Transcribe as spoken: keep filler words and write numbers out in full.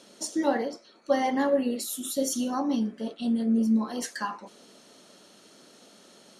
Las flores pueden abrir sucesivamente en el mismo escapo.